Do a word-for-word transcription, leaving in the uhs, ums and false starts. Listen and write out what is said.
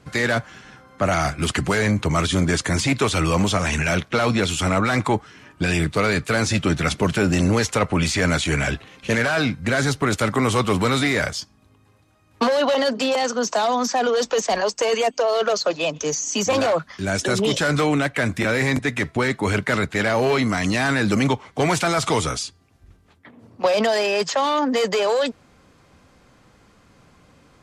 carretera, para los que pueden tomarse un descansito. Saludamos a la general Claudia Susana Blanco, la directora de Tránsito y Transporte de nuestra Policía Nacional. General, gracias por estar con nosotros. Buenos días. Muy buenos días, Gustavo. Un saludo especial a usted y a todos los oyentes. Sí, señor. La, la está escuchando una cantidad de gente que puede coger carretera hoy, mañana, el domingo. ¿Cómo están las cosas? Bueno, de hecho, desde hoy